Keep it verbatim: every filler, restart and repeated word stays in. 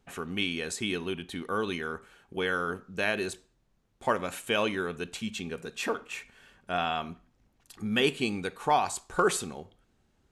for me, as he alluded to earlier, where that is part of a failure of the teaching of the church, um, making the cross personal